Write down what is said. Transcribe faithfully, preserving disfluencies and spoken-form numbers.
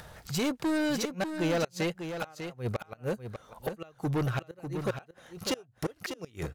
जेबो जेंना गैयालासे गैयालासे बारलाङो अब्ला गुबुन हादोरारिफोरा जोबोद गोमोयो